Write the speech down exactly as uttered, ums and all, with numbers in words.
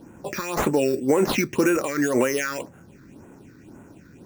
possible once you put it on your layout